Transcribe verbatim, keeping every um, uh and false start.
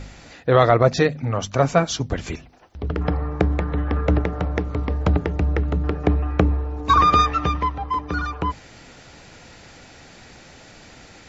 Eva Galvache nos traza su perfil.